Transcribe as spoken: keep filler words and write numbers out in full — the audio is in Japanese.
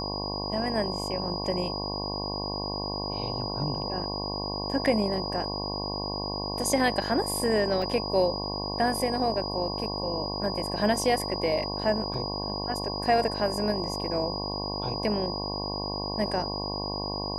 ダメなんですよ本当に。えー、でもなんだろう。特になんか私なんか話すのは結構男性の方がこう結構なんていうんですか話しやすくては、はい、話すと会話とか弾むんですけど、はい、でもなんか